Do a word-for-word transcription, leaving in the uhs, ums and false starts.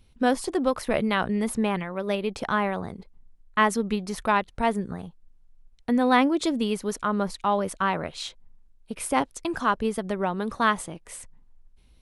Most of the books written out in this manner related to Ireland, as will be described presently, and the language of these was almost always Irish, except in copies of the Roman classics.